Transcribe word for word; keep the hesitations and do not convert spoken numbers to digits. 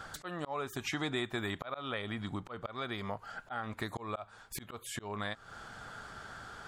spagnole, se ci vedete dei paralleli di cui poi parleremo anche con la situazione